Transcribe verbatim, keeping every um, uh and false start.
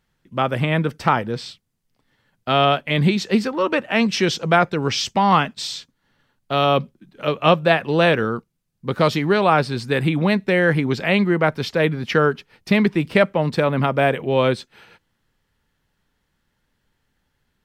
by the hand of Titus, uh, and he's he's a little bit anxious about the response uh, of, of that letter because he realizes that he went there, he was angry about the state of the church. Timothy kept on telling him how bad it was.